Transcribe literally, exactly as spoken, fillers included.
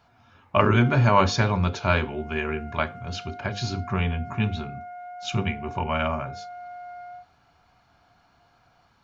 I remember how I sat on the table there in blackness with patches of green and crimson swimming before my eyes.